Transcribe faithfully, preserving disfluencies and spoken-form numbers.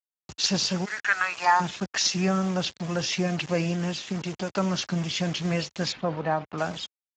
S'assegura que no hi ha afecció en les poblacions veïnes, fins i tot en les condicions més desfavorables.